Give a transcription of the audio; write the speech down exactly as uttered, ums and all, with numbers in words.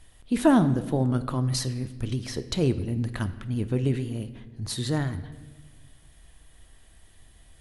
He found the former commissary of police at table in the company of Olivier and Suzanne.